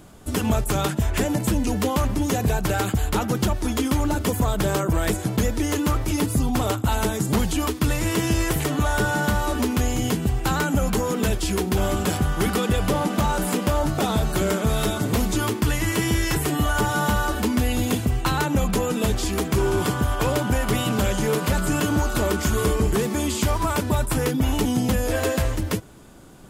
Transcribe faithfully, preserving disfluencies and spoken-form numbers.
The matter, anything you want me, I got that. I go chop with you like a father rice. Baby, look into my eyes. Would you please love me? I no go let you wonder. We go the bumper to bumper, girl. Would you please love me? I no go let you go. Oh baby, now you get to remote control. Baby, show my butt to me, yeah.